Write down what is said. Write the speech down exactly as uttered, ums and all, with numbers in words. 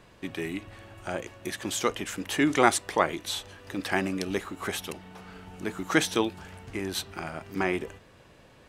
L E D uh, is constructed from two glass plates containing a liquid crystal. Liquid crystal is uh, made